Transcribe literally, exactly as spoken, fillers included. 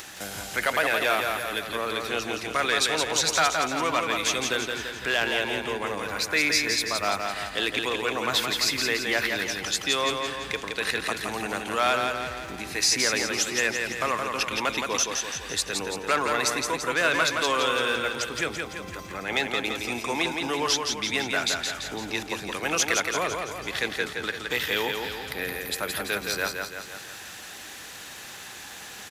Precampaña ya electoral de elecciones municipales. Bueno, pues esta nueva revisión del planeamiento urbano de Gasteiz es para el equipo de gobierno más flexible y ágil en su gestión, que protege el patrimonio natural, dice sí a la industria y anticipa los retos climáticos. Este nuevo plan urbanístico prevé además la construcción, el planeamiento de veinticinco mil nuevas viviendas, un diez por ciento menos que la actual, vigente, el P G O, que está vigente desde hace